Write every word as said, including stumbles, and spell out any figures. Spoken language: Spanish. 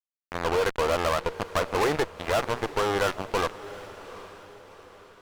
No voy a recordar la banda esta parte. Voy a investigar dónde puedo ir a algún color.